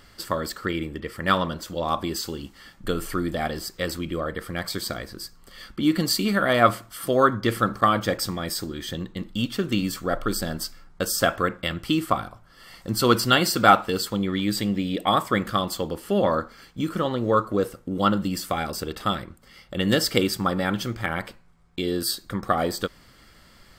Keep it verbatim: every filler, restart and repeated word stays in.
As far as creating the different elements, we'll obviously go through that as, as we do our different exercises. But you can see here I have four different projects in my solution, and each of these represents a separate M P file. And so what's nice about this, when you were using the authoring console before, you could only work with one of these files at a time. And in this case, my management pack is comprised of